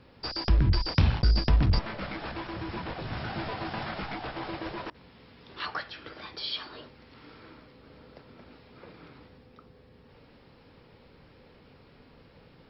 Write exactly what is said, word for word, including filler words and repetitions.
How could you do that to Shelley?